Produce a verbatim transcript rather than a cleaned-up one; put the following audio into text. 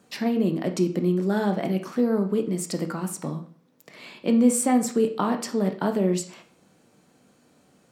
training, a deepening love, and a clearer witness to the gospel. In this sense, we ought to let others